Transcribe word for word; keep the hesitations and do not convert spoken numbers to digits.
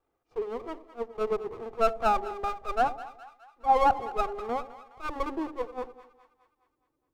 Şeyin üstüne gelip imtiyaz sağlığından sonra daha yapmayacağım bunu. Sen bunu bilirsin.